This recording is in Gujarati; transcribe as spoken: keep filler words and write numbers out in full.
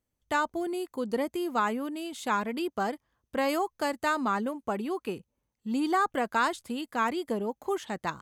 ટાપુની કુદરતી વાયુની શારડી પર પ્રયોગ કરતાં માલૂમ પડ્યું કે, લીલા પ્રકાશથી કારીગરો ખુશ હતા.